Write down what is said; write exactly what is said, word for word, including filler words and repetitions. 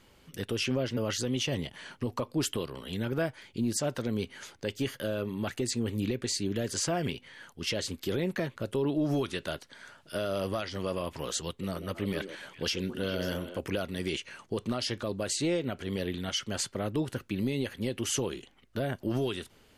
Это очень важно, ваше замечание. Но в какую сторону? Иногда инициаторами таких э, маркетинговых нелепостей являются сами участники рынка, которые уводят от э, важного вопроса. Вот, на, например, очень э, популярная вещь. Вот в нашей колбасе, например, или в наших мясопродуктах, пельменях нету сои. Да? Уводят.